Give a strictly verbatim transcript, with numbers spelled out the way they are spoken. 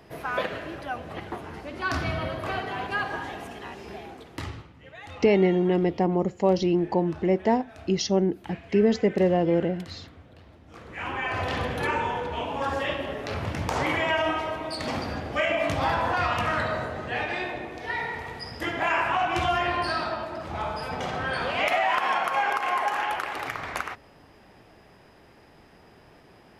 Five if you don't get five. Good job, Jayla. Let's go, let's go. Just get out of there. Tenen una metamorfosi incompleta i són actives depredadores.